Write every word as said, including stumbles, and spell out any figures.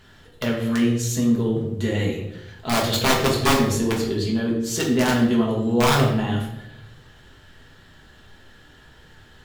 every single day. Uh, to start this business, it was, it was, you know, sitting down and doing a lot of math.